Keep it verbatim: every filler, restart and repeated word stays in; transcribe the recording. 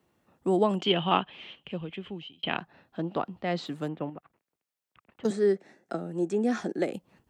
如果忘记的话，可以回去复习一下，很短，大概十分钟吧。就是呃，你今天很累，